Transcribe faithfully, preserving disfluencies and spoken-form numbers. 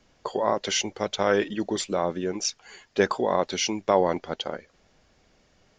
Kroatischen Partei Jugoslawiens, der Kroatischen Bauernpartei.